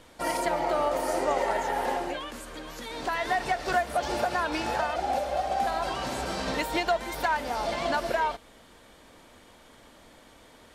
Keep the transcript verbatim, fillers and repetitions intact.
Chciał to spróbować. Ta energia, która jest właśnie za nami, tam, tam jest nie do opisania. Naprawdę.